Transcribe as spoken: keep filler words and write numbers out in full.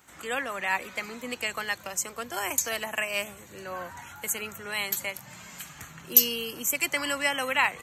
quiero lograr, y también tiene que ver con la actuación, con todo esto de las redes, lo, de ser influencer, y, y sé que también lo voy a lograr.